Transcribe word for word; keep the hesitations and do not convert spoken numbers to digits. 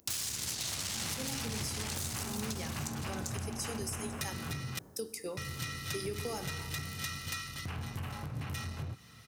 Après la connexion à Miya, dans la préfecture de Saitama, Tokyo et Yokohama.